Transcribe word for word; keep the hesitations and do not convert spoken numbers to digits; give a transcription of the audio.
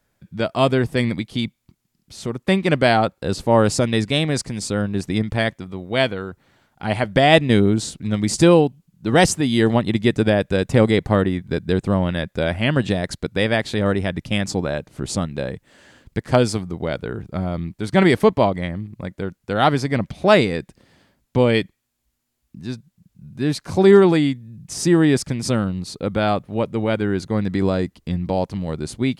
The other thing that we keep sort of thinking about as far as Sunday's game is concerned is the impact of the weather. I have bad news. You know, we still, the rest of the year, want you to get to that uh, tailgate party that they're throwing at uh, Hammerjacks, but they've actually already had to cancel that for Sunday because of the weather. Um, there's going to be a football game. Like, they're they're obviously going to play it, but just there's clearly serious concerns about what the weather is going to be like in Baltimore this week.